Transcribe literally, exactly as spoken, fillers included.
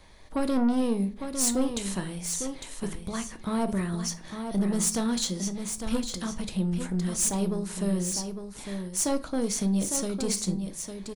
What a new, what a sweet, new face, sweet face with black eyebrows, with black eyebrows and the moustaches, and the moustaches peeped up at him from her sable furs, sable furs, so close and yet so, so distant, yet so distant,